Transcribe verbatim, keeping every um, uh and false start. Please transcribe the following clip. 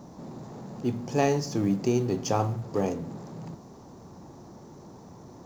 It plans to retain the Jump brand.